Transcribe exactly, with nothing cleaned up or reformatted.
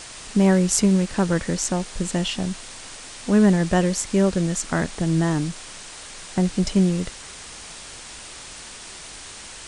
Mary soon recovered her self-possession. Women are better skilled in this art than men, and continued,